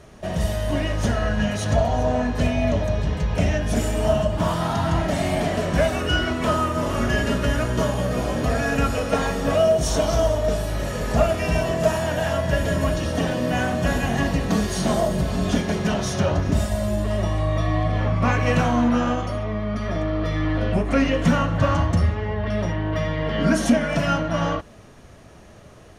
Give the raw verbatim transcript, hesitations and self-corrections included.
Let's turn it up.